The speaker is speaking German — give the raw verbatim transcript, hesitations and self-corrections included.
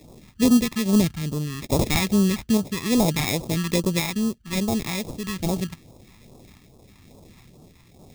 Wegen der Corona-Pandemie ist Reisen nicht nur für Urlauber aufwendiger geworden, sondern auch für die Reise